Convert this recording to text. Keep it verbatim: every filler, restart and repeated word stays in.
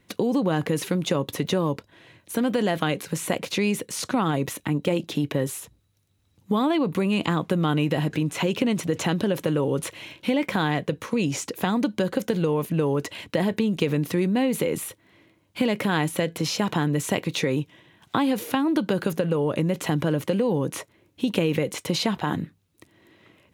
all the workers from job to job. Some of the Levites were secretaries, scribes, and gatekeepers. While they were bringing out the money that had been taken into the temple of the Lord, Hilkiah the priest found the book of the law of the Lord that had been given through Moses. Hilkiah said to Shaphan the secretary, "I have found the book of the law in the temple of the Lord." He gave it to Shaphan.